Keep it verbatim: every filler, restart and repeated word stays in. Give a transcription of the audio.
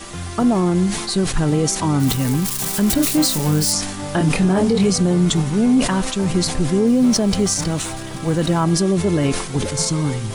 Anon Sir Peleus armed him, and took his horse, and commanded his men to bring after his pavilions and his stuff where the damsel of the lake would assign.